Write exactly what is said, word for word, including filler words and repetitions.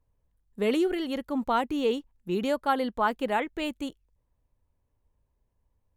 வெளியூரில் இருக்கும் பாட்டியை வீடியோ காலில் பார்க்கிறாள் பேத்தி.